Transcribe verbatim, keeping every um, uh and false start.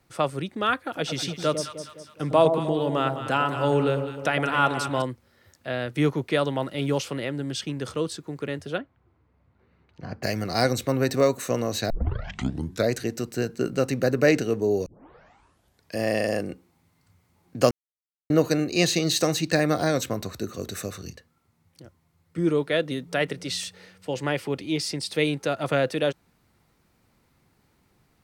favoriet maken. Als je ziet dat een Bauke Mollema, Daan Holen, Tijmen Arendsman, uh, Wilco Kelderman en Jos van Emden misschien de grootste concurrenten zijn? Nou, Tijmen Arendsman weten we ook van als hij een tijdrit dat, dat hij bij de betere behoort. En dan nog in eerste instantie Tijmen Arendsman toch de grote favoriet. Ja. Puur ook, hè. Die tijdrit is volgens mij voor het eerst sinds tweeëntachtig, of, uh, tweeduizend